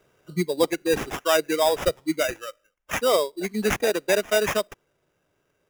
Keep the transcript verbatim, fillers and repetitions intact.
Some people look at this, subscribe to it, all the stuff you guys are up to. So, we can just get a better Photoshop.